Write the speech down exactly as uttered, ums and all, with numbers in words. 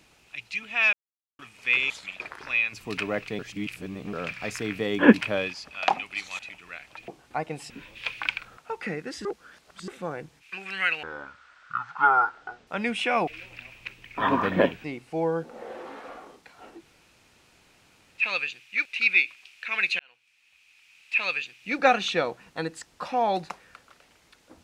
I do have vague plans for directing. I say vague because uh, nobody wants to direct. I can see. Okay, this is, this is fine. Moving right along. A new show. Okay. The for television. You T V. Comedy channel. Television. You've got a show, and it's called